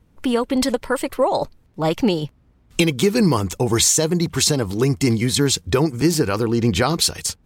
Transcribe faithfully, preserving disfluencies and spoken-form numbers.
be open to the perfect role, like me. In a given month, over seventy percent of LinkedIn users don't visit other leading job sites.